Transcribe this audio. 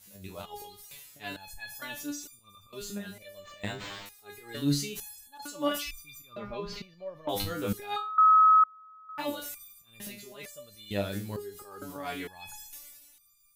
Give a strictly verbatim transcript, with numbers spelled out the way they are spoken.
a new album. And uh, Pat Francis, one of the hosts, Van Halen fan. Uh, Gary Lucy, not so much. He's the other host. He's more of an alternative guy. Palette, and I think you like some of the uh, more of your garden variety rock